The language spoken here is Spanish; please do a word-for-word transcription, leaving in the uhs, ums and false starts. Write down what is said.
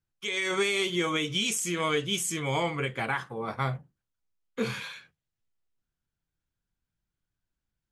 Qué bello, bellísimo, bellísimo, hombre, carajo. Ajá.